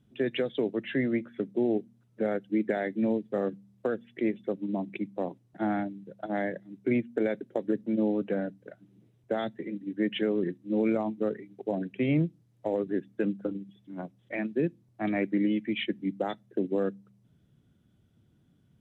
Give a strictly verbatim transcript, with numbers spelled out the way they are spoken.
just over three weeks ago that we diagnosed our first case of monkeypox. And I am pleased to let the public know that that individual is no longer in quarantine. All his symptoms have ended, and I believe he should be back to work